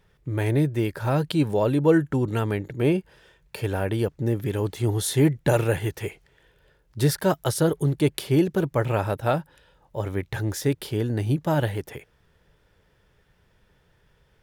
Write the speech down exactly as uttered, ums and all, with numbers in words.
मैंने देखा कि वॉलीबॉल टूर्नामेंट में खिलाड़ी अपने विरोधियों से डर रहे थे जिसका असर उनके खेल पर पड़ रहा था और वे ढंग से खेल नहीं पा रहे थे।